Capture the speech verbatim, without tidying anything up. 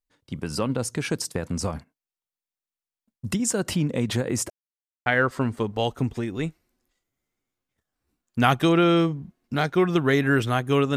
die besonders geschützt werden sollen. Dieser Teenager ist hire from football completely. Not go to not go to the Raiders, not go to the